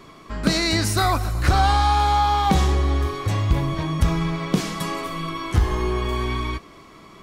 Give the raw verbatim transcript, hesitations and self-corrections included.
Be so cold.